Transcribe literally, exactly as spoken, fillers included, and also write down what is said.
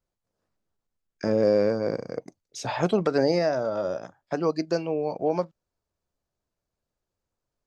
آه، صحته البدنية حلوة جدا و- وهو ما